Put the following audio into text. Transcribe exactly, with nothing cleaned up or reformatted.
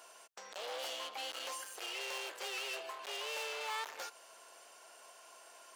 A, B, C, D, E, F.